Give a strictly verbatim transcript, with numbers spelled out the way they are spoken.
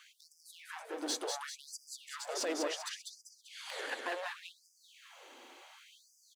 the story. Same way. And then